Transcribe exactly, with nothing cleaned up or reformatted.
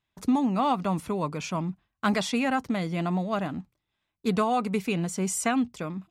att många av de frågor som engagerat mig genom åren idag befinner sig i centrum